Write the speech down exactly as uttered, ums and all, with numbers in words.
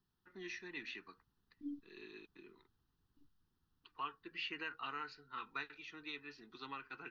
Bence şöyle bir şey bak. Ee, Farklı bir şeyler ararsın. Ha, belki şunu diyebilirsin. Bu zamana kadar